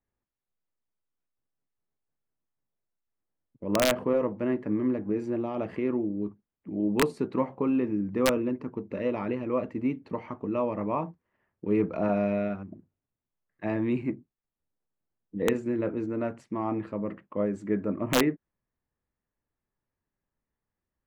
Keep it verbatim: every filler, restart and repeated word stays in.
والله يا اخويا ربنا يتمم لك باذن الله على خير و... وبص تروح كل الدول اللي انت كنت قايل عليها الوقت دي تروحها كلها ورا بعض ويبقى. امين. باذن الله باذن الله تسمع عني خبر كويس جدا قريب.